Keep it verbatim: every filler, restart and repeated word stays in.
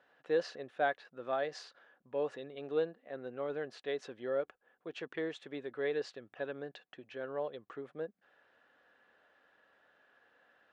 This, in fact, the vice, both in England and the northern states of Europe, which appears to be the greatest impediment to general improvement.